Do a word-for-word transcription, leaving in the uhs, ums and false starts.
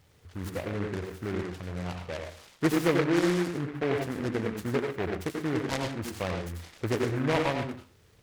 So you've got a little bit of fluid coming out there. This is a really important ligament to look for, particularly with Hamilton's frame, because it was not on